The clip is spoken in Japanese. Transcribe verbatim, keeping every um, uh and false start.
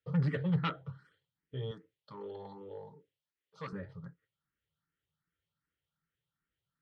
時間が、えーっと、そうですね、そうですね。